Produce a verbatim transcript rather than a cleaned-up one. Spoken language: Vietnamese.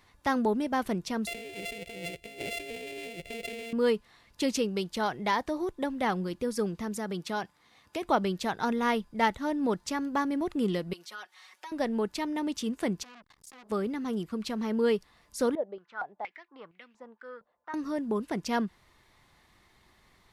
tăng bốn mươi ba phần trăm. mười. Chương trình bình chọn đã thu hút đông đảo người tiêu dùng tham gia bình chọn. Kết quả bình chọn online đạt hơn một trăm ba mươi mốt nghìn lượt bình chọn, tăng gần một trăm năm mươi chín phần trăm so với năm hai nghìn không trăm hai mươi. Số lượt bình chọn tại các điểm đông dân cư tăng hơn bốn phần trăm.